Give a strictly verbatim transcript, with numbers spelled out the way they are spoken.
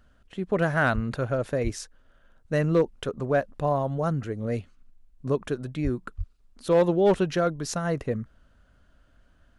She put a hand to her face, then looked at the wet palm wonderingly, looked at the Duke, saw the water jug beside him.